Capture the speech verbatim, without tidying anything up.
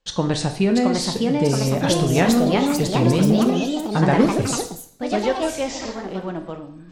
Conversaciones, conversaciones de conversaciones asturianos, asturianos extremeños, andaluces. Pues yo creo que es, bueno, por